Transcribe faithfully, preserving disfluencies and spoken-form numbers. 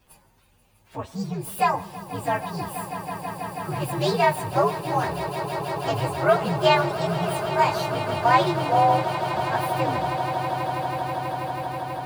For he himself is our peace, who has made us both one, and has broken down in his flesh the dividing wall of hostility.